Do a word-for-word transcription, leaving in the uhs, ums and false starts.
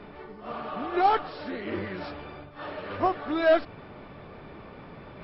Nazis! A blessed